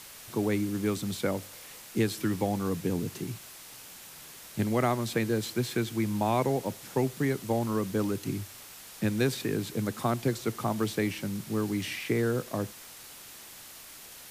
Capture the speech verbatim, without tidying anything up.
The way he reveals himself is through vulnerability. And what I'm going to say this, this is we model appropriate vulnerability. And this is in the context of conversation where we share our